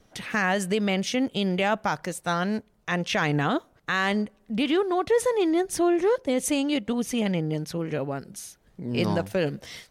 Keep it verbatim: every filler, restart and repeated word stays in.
has, they mention India, Pakistan and China. And did you notice an Indian soldier? They're saying you do see an Indian soldier once no. in the film.